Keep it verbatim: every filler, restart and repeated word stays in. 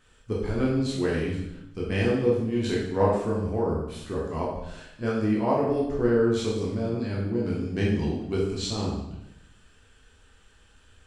The Pennons wave, the band of music brought from Horeb struck up, and the audible prayers of the men and women mingled with the sound.